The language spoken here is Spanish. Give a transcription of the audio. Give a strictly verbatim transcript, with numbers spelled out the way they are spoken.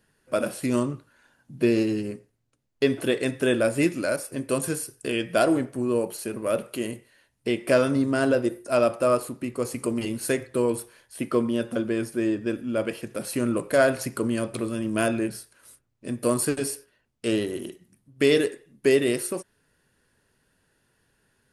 separación de entre, entre las islas. Entonces eh, Darwin pudo observar que eh, cada animal ade- adaptaba su pico, si comía insectos, si comía tal vez de, de la vegetación local, si comía otros animales. Entonces, eh, ver, ver eso